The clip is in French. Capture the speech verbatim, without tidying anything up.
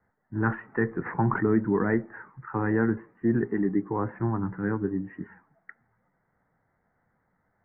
L'architecte Frank Lloyd Wright travailla le style et les décorations à l'intérieur de l'édifice.